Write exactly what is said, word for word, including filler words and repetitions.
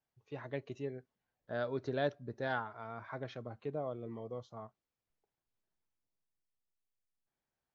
في حاجات كتير. آه، اوتيلات بتاع آه، حاجة شبه كده ولا الموضوع صعب؟